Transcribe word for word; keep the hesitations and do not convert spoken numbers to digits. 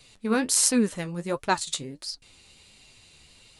You won't soothe him with your platitudes.